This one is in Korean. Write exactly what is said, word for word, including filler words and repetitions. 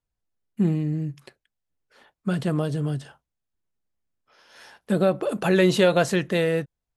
음, 맞아, 맞아, 맞아. 내가 바- 발렌시아 갔을 때